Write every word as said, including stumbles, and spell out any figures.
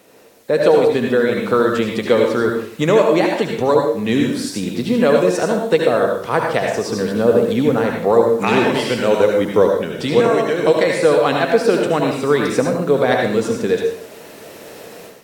That's always been very encouraging to go through. You know what? We actually broke news, Steve. Did you know this? I don't think our podcast listeners know that you and I broke news. I don't even know that we broke news. Do you what know? Do we do? Okay, so on episode twenty-three, someone can go back and listen to this.